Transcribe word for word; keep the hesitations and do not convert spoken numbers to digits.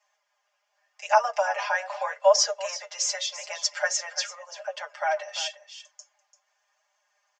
The Allahabad High Court also gave a decision against President Rule in Uttar Pradesh.